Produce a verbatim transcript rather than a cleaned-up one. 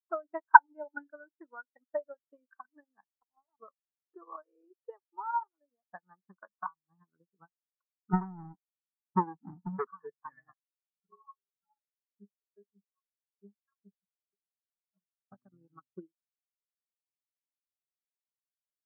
โดนแค่ครั้งเดียวมันก็รู้สึกว่าฉันเคยโดนตีครั้งหนึ่งอ่ะแบบโดยเจ็บมากเลยจากนั้นฉันก็จำนะคะรู้สึกว่าอืมอืมอืมอืมก็จะมีมาคุย